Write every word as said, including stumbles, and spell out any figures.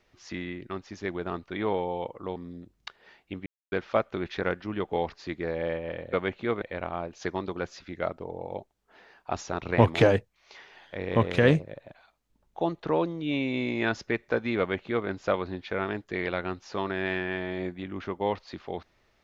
si, non si segue tanto. Io l'ho mh, in virtù del fatto che c'era Giulio Corsi, che perché io era il secondo classificato a Ok, Sanremo, ok. eh, contro ogni aspettativa, perché io pensavo sinceramente che la canzone di Lucio Corsi fosse